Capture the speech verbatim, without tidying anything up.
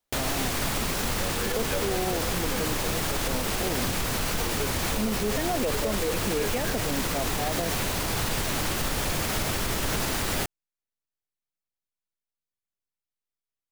그것도 한번 너무 재밌었던 것 같고, 저는 그 생각이 없었는데 이렇게 얘기하다 보니까 봐야 될